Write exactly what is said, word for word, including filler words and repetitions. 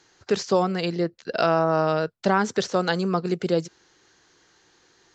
персоны или э, трансперсоны, они могли переодеваться